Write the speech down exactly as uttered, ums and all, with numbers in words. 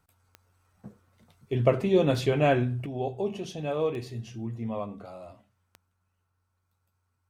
El Partido Nacional tuvo ocho senadores en su última bancada.